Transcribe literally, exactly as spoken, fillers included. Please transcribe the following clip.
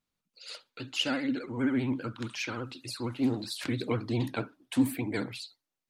A child wearing a blue shirt is walking on the street holding up two fingers.